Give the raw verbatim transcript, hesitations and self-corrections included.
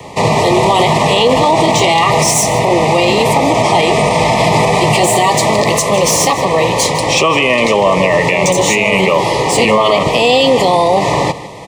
Then you want to angle the jacks away from the pipe because that's where it's going to separate. Show the angle on there again. The angle. So you, you want to angle